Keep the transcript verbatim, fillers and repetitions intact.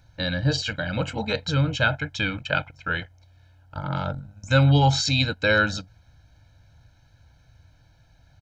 in a histogram, which we'll get to in chapter two, chapter three, uh, then we'll see that there's